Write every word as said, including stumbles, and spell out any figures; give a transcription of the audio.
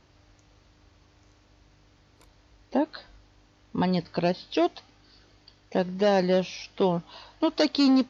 Так, монетка растет. Так далее, что? Ну, такие не,